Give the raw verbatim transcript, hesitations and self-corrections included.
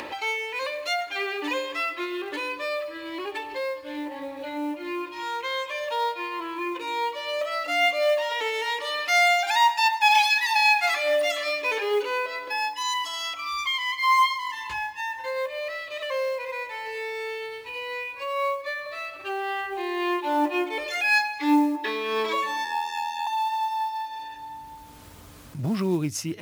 Bonjour, ici